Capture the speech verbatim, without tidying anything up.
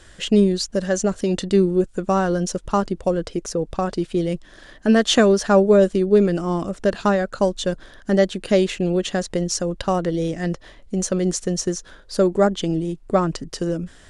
news that has nothing to do with the violence of party politics or party feeling, and that shows how worthy women are of that higher culture and education which has been so tardily and, in some instances, so grudgingly granted to them.